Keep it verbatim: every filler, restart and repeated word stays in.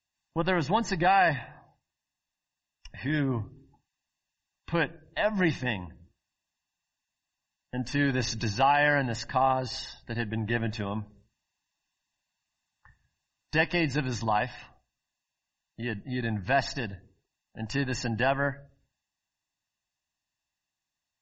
Well, there was once a guy who put everything into this desire and this cause that had been given to him. Decades of his life, he had, he had invested into this endeavor.